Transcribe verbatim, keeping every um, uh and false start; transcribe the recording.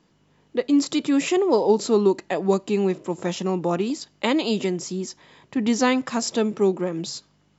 The institution will also look at working with professional bodies and agencies to design custom programmes